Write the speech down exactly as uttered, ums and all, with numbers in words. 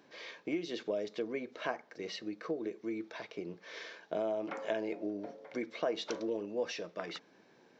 The easiest way is to repack this. We call it repacking, um, and it will replace the worn washer base.